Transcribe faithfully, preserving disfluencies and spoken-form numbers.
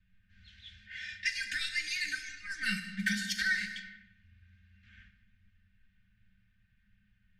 Then you probably need a new water mountain because it's cracked.